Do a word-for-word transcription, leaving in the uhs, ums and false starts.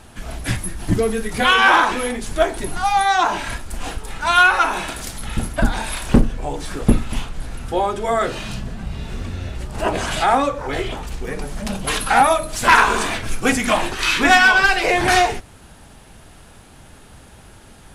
You're gonna get the kind ah! you ain't expecting. Ah! Ah! Hold still. Forward word. Out. Wait. Wait. Wait. Out. Ah! Where's he going? Where's he going? Get out of here, man.